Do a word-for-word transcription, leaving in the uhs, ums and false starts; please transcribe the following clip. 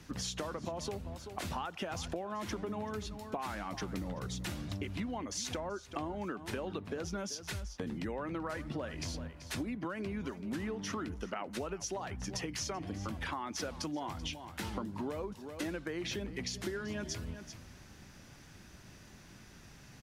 Startup Hustle, a podcast for entrepreneurs by entrepreneurs. If you want to start, own, or build a business, then you're in the right place. We bring you the real truth about what it's like to take something from concept to launch, from growth, innovation, experience,